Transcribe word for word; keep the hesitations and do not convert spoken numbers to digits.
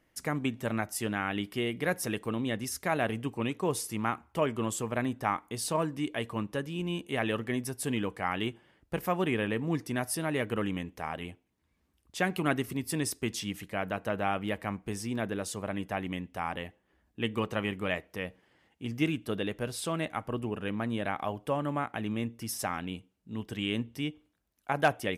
Scambi internazionali che, grazie all'economia di scala, riducono i costi ma tolgono sovranità e soldi ai contadini e alle organizzazioni locali per favorire le multinazionali agroalimentari. C'è anche una definizione specifica data da Via Campesina della sovranità alimentare. Leggo tra virgolette: il diritto delle persone a produrre in maniera autonoma alimenti sani, nutrienti, adatti al